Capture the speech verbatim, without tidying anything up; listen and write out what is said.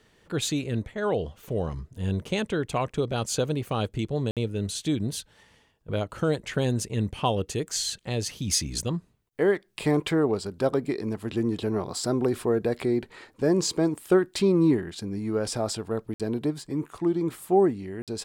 Democracy in Peril Forum. And Cantor talked to about seventy-five people, many of them students, about current trends in politics as he sees them. Eric Cantor was a delegate in the Virginia General Assembly for a decade, then spent thirteen years in the U S House of Representatives, including four years as